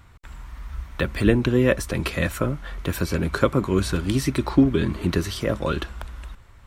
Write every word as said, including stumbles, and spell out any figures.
Der Pillendreher ist ein Käfer, der für seine Körpergröße riesige Kugeln hinter sich her rollt.